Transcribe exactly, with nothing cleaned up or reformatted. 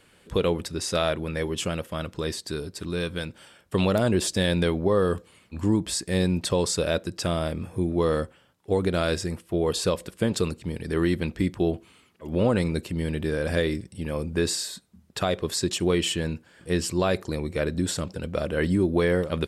put over to the side when they were trying to find a place to, to live. And from what I understand, there were groups in Tulsa at the time who were organizing for self-defense on the community. There were even people warning the community that, hey, you know, this type of situation is likely and we got to do something about it. Are you aware of the